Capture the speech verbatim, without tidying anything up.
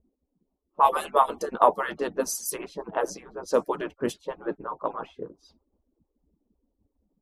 Howell Mountain operated the station as user-supported Christian with no commercials.